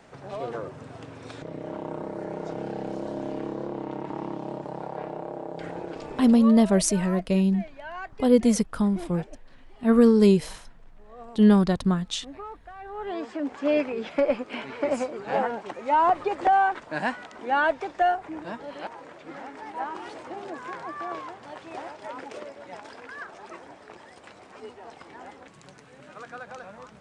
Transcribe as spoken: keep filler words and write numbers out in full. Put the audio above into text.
I may never see her again, but it is a comfort, a relief to know that much.